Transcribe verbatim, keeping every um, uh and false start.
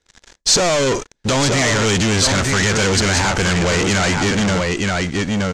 So the only so, thing I could really do is kind of forget that it was going to happen and wait. You know, I, you know, wait. You know, I, you know.